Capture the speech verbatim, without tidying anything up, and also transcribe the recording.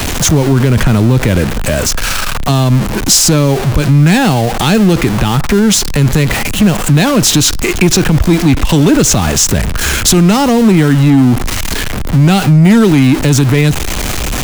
That's what we're going to kind of look at it as. Um, so, but now I look at doctors and think, you know, now it's just, it's a completely politicized thing. So not only are you not nearly as advanced